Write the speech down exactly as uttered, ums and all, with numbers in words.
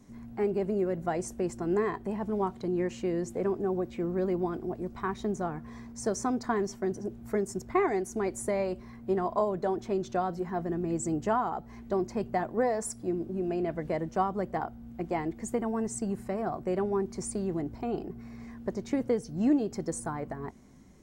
and giving you advice based on that. They haven't walked in your shoes. They don't know what you really want and what your passions are. So sometimes, for instance, for instance, parents might say, you know, oh, don't change jobs, you have an amazing job. Don't take that risk, you, you may never get a job like that again, because they don't want to see you fail. They don't want to see you in pain. But the truth is, you need to decide that.